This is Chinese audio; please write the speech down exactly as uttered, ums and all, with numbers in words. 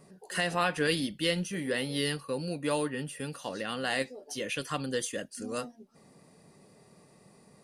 开发者以编剧原因和目标人群考量来解释他们的选择。